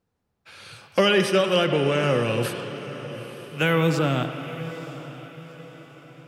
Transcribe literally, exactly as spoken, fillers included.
Or at least not that I'm aware of. There was a...